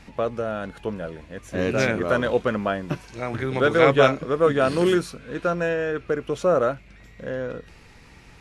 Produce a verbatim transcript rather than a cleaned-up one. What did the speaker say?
πάντα ανοιχτόμυαλοι. Ήταν, ήταν open-minded. Βέβαια, ο, Για, βέβαια ο Γιαννούλης ήταν περιπτωσάρα. Ε,